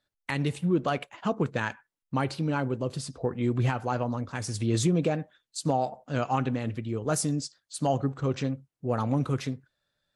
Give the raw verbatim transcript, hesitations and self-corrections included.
And if you would like help with that, my team and I would love to support you. We have live online classes via Zoom again, small uh, on-demand video lessons, small group coaching, one-on-one coaching.